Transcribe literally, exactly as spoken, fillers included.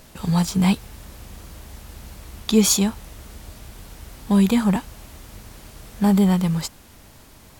おまじない。牛脂よ、おいでほら、なでなでもし